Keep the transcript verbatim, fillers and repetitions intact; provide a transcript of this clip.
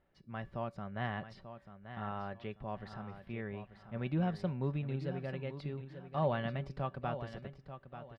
my thoughts on that. My thoughts on that. Uh, Jake Paul versus Tommy uh, Fury, and we do have some movie news that we got to get to. Oh, and I meant to talk about this. I meant to talk about this.